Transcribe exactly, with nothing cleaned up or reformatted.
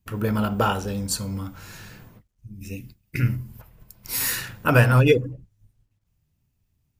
problema alla base, insomma. Quindi sì. Vabbè, no, io...